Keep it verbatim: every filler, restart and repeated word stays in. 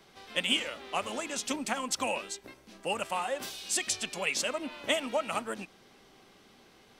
And here are the latest Toontown scores. four to five, six to twenty-seven, and one hundred.